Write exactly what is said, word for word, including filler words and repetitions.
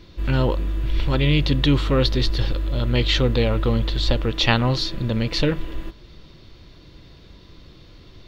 Now what you need to do first is to uh, make sure they are going to separate channels in the mixer.